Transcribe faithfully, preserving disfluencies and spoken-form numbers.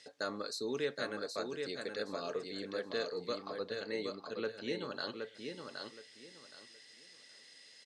නම් සූර්ය පැනල පද්ධතියකට මාරු වීමට ඔබ අවධානය යොමු කරලා තියෙනවා නම්